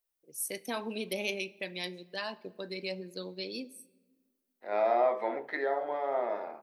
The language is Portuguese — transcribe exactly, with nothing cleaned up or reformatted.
Você tem alguma ideia aí para me ajudar que eu poderia resolver isso? Ah, vamos criar uma